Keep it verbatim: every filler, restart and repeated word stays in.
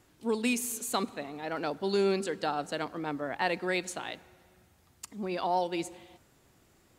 release something, I don't know, balloons or doves, I don't remember, at a graveside. And we all these